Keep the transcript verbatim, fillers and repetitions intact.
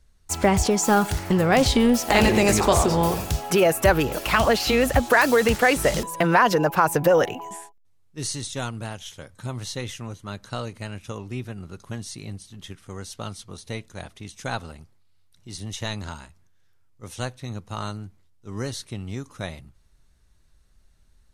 Express yourself in the right shoes. Anything is possible. D S W. Countless shoes at brag-worthy prices. Imagine the possibilities. This is John Batchelor. Conversation with my colleague Anatole Lieven of the Quincy Institute for Responsible Statecraft. He's traveling. He's in Shanghai, reflecting upon the risk in Ukraine